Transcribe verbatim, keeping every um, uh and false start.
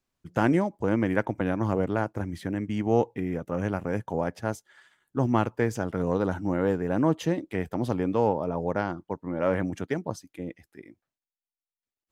simultáneo, pueden venir a acompañarnos a ver la transmisión en vivo eh, a través de las redes Covachas los martes alrededor de las nueve de la noche, que estamos saliendo a la hora por primera vez en mucho tiempo, así que este,